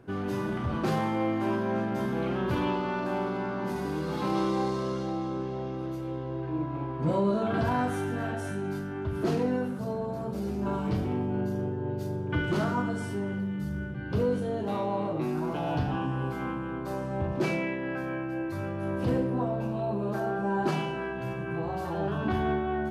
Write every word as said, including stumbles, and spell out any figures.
Oh, the last taxi fare for the night, promising, is it all right? Pick one more of that.